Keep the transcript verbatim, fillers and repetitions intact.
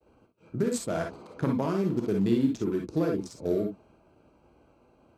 This fact, combined with the need to replace old